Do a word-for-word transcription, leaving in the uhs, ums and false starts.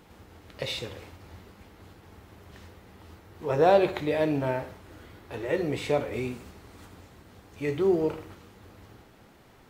الشرعي، وذلك لأن العلم الشرعي يدور